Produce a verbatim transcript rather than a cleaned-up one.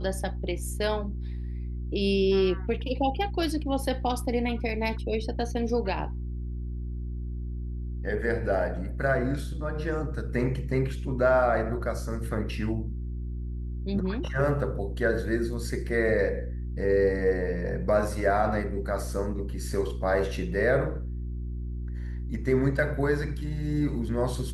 dessa pressão, e porque qualquer coisa que você posta ali na internet hoje, você está sendo julgado. É verdade. E para isso não adianta, tem que, tem que estudar a educação infantil. Não uhum. adianta, porque às vezes você quer é, basear na educação do que seus pais te deram, e tem muita coisa que os nossos